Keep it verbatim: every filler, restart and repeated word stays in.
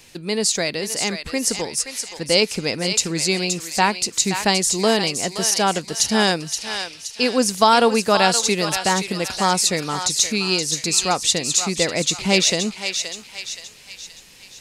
administrators and principals for their commitment to resuming fact-to-face learning at the start of the term. It was vital we got our students back in the classroom after two years of disruption to their education.